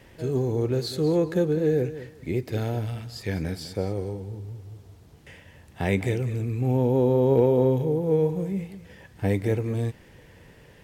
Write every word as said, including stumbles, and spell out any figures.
ለሱ ክብር ጌታ ሲያነሳው አይገርምም ሆይ አይገርምም